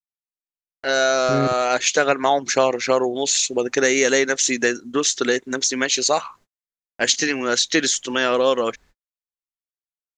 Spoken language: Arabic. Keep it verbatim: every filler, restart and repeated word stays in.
مم. آه، اشتغل معاهم شهر شهر ونص، وبعد كده ايه الاقي نفسي دا- دوست، لقيت نفسي ماشي صح، اشتري اشتري ستمية قرار،